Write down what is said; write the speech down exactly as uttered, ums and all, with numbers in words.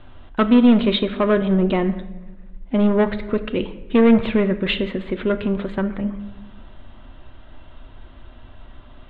Obediently she followed him again, and he walked quickly, peering through the bushes as if looking for something.